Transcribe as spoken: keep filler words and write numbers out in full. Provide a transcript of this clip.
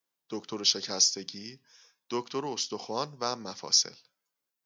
دکتر شکستگی، دکتر استخوان و مفاصل